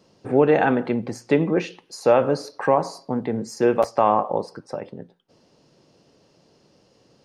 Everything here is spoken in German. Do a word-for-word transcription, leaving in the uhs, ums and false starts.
wurde er mit dem Distinguished Service Cross und dem Silver Star ausgezeichnet.